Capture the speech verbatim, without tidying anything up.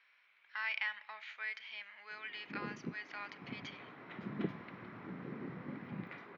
I am afraid him will leave us without pity.